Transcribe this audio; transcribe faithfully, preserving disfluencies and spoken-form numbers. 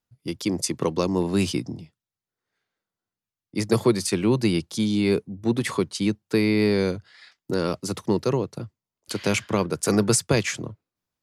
яким ці проблеми вигідні. І знаходяться люди, які будуть хотіти е, заткнути рота. Це теж правда, це небезпечно.